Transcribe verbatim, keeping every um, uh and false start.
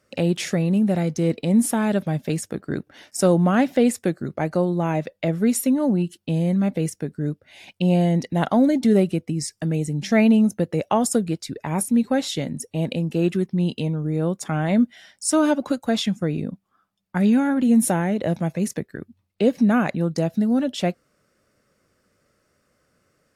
a training that I did inside of my Facebook group. So my Facebook group, I go live every single week in my Facebook group. And not only do they get these amazing trainings, but they also get to ask me questions and engage with me in real time. So I have a quick question for you. Are you already inside of my Facebook group? If not, you'll definitely want to check